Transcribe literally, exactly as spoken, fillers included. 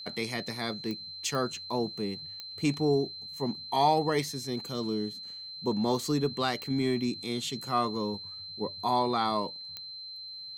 They had to have the church open. People from all races and colors, but mostly the black community in Chicago, were all out